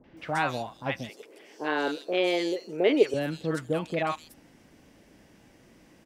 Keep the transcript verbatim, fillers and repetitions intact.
travel, I think. Um, and many of them sort of don't get off